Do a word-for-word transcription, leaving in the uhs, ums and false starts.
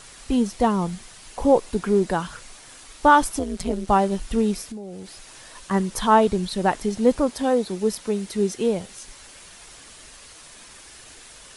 These down, caught the Gruagach, fastened him by the three smalls, and tied him so that his little toes were whispering to his ears.